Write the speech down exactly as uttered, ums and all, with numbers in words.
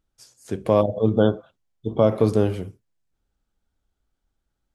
C'est pas à cause d'un, c'est pas à cause d'un jeu.